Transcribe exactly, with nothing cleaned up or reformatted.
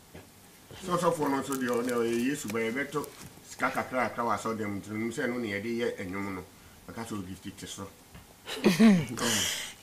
So so for no so the Yesu be beto ska kakra akra wa so dem tun se no ne ye de ye enwom no aka so gift it so